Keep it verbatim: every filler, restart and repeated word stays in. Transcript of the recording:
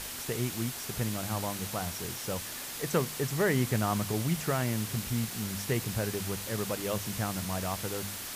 six to eight weeks, depending on how long the class is. So it's a it's very economical. We try and compete and stay competitive with everybody else in town that might offer those